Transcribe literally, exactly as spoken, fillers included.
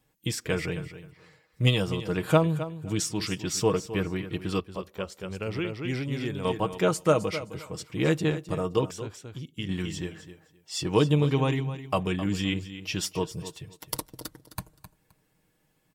искажений. Меня зовут Алихан, вы слушаете сорок первый эпизод подкаста «Миражи», еженедельного подкаста об ошибках восприятия, парадоксах и иллюзиях. Сегодня мы говорим об иллюзии частотности.